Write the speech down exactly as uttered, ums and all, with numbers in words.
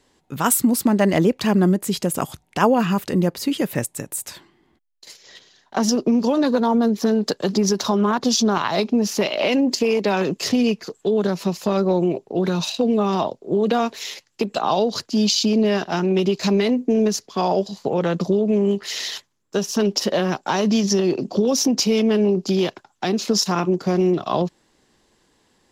Was muss man denn erlebt haben, damit sich das auch dauerhaft in der Psyche festsetzt? Also im Grunde genommen sind diese traumatischen Ereignisse entweder Krieg oder Verfolgung oder Hunger oder gibt auch die Schiene äh, Medikamentenmissbrauch oder Drogen. Das sind äh, all diese großen Themen, die Einfluss haben können auf